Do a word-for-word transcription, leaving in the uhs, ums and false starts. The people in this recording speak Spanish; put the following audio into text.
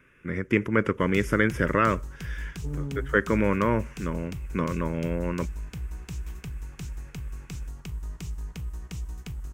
En ese tiempo me tocó a mí estar encerrado. Entonces fue como, no, no, no, no, no.